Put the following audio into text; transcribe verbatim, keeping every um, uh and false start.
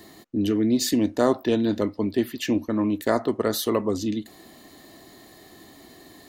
In giovanissima età ottenne dal pontefice un canonicato presso la basilica